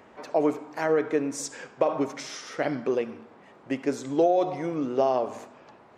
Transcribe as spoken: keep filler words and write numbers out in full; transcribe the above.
or with arrogance, but with trembling. Because, Lord, you love